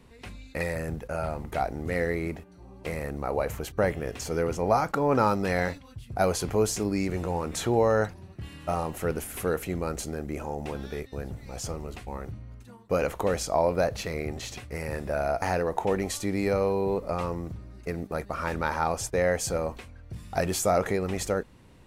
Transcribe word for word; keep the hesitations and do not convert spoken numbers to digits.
and um, gotten married, and my wife was pregnant. So there was a lot going on there. I was supposed to leave and go on tour um, for the for a few months and then be home when the ba- when my son was born. But of course, all of that changed, and uh, I had a recording studio um, in like behind my house there. So I just thought, okay, let me start